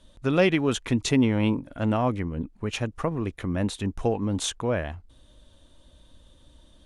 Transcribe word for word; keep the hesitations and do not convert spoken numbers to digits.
The lady was continuing an argument which had probably commenced in Portman Square.